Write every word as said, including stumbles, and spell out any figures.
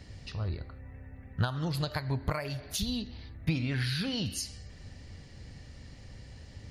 человека. Нам нужно как бы пройти, пережить